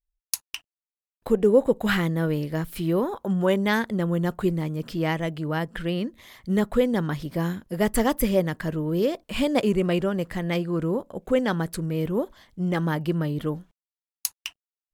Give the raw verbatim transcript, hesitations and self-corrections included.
Kũndũ gũkũ kũhana wega biũ, mwena na mwena kwĩna nyeki ya rangi wa green na kwĩna mahiga. Gatagatĩ hena karũĩ, hena irĩma ironekana igũrũ, kwĩna matu merũ na mangĩ mairũ.